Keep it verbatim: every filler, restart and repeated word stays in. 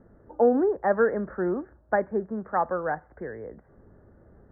only ever improve by taking proper rest periods.